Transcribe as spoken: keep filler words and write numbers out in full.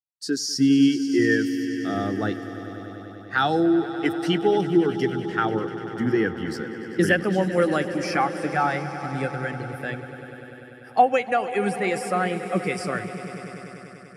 to see if, uh, like, how, if people who are given power, do they abuse it? Is that much. The one where, like, you shock the guy on the other end of the thing? Oh, wait, no, it was they assigned, okay, sorry.